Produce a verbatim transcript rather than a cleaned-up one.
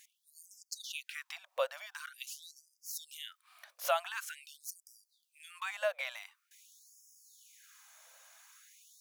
शिकेतील पदवीधर असलेला सुन्या चांगल्या संधीसाठी मुंबईला गेले.